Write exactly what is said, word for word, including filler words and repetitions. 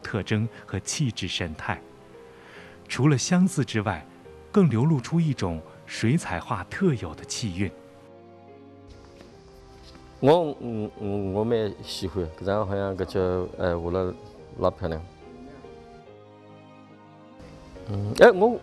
特征和气质神态。除了相似之外，更流露出一种水彩画特有的气韵。我嗯嗯我蛮喜欢，搿张好像搿叫哎画了老漂亮。嗯，哎我